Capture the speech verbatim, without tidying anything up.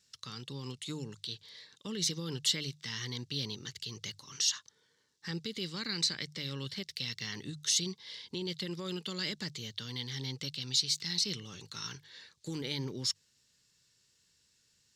koskaan tuonut julki, olisi voinut selittää hänen pienimmätkin tekonsa. Hän piti varansa, ettei ollut hetkeäkään yksin, niin etten voinut olla epätietoinen hänen tekemisistään silloinkaan, kun en usko.